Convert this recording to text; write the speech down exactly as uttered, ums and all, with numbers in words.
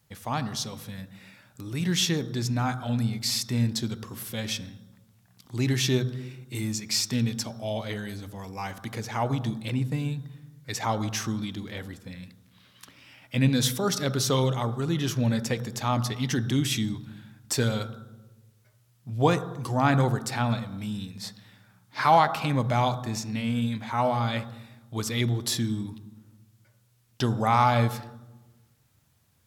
find yourself in, leadership does not only extend to the profession. Leadership is extended to all areas of our life, because how we do anything is how we truly do everything. And in this first episode, I really just want to take the time to introduce you to what Grind Over Talent means, how I came about this name, how I was able to derive